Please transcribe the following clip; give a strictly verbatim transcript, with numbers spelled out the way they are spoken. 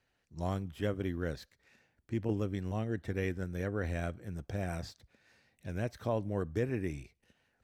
Longevity risk. People living longer today than they ever have in the past, and that's called morbidity.